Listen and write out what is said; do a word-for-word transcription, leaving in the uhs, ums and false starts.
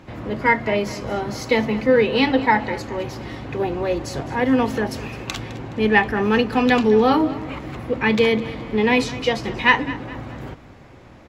the cracked ice uh, Stephen Curry, and the cracked ice Dwayne, Dwayne Wade. So I don't know if that's made back our money. Comment down below. I did, and a nice Justin Patton.